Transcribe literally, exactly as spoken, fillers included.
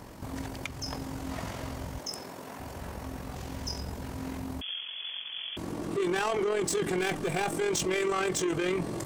Okay, now I'm going to connect the half inch mainline tubing